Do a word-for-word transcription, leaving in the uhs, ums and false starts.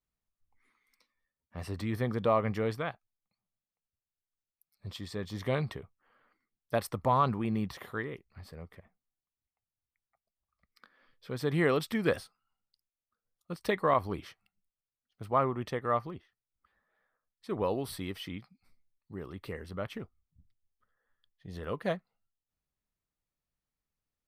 I said, do you think the dog enjoys that? And she said she's going to. That's the bond we need to create. I said, okay. So I said, here, let's do this. Let's take her off leash. Because why would we take her off leash? I said, well, we'll see if she really cares about you. She said, okay.